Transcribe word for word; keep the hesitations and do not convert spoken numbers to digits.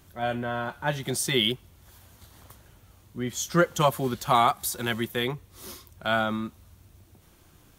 And uh, as you can see, we've stripped off all the tarps and everything. Um,